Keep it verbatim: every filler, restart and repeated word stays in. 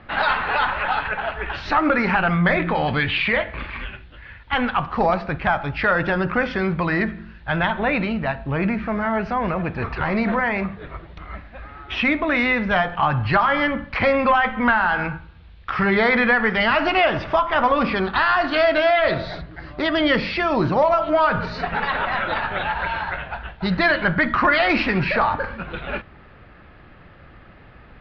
Somebody had to make all this shit. And of course, the Catholic Church and the Christians believe, and that lady, that lady from Arizona with the tiny brain, she believes that a giant king-like man created everything as it is. Fuck evolution, as it is. Even your shoes, all at once. He did it in a big creation shop.